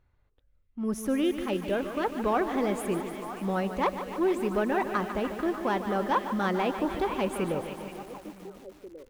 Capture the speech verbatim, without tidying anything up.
মুছুৰীৰ খাদ্যৰ সোৱাদ বৰ ভাল আছিল। মই তাত মোৰ জীৱনৰ আটাইতকৈ সোৱাদ লগা মালাই কোফটা খাইছিলোঁ।